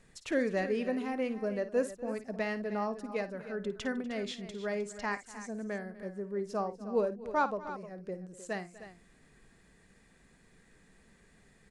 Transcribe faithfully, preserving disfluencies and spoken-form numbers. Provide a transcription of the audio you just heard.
It's true that even had England at this point abandoned altogether her determination to raise taxes in America, the result would probably have been the same.